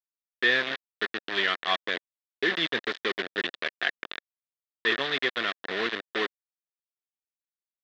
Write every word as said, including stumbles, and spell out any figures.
been, particularly on offense, their defense has still been pretty spectacular. They've only given up more than four